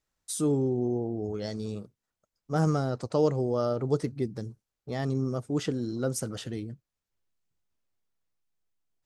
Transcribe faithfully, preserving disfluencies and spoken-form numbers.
سو يعني مهما تطور هو روبوتك جدا، يعني ما فيهوش اللمسة البشرية.